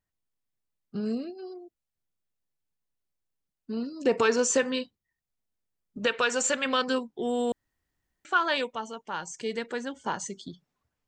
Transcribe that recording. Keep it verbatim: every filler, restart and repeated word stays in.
Hum, hum, depois você me, depois você me manda o, fala aí o passo a passo, que aí depois eu faço aqui.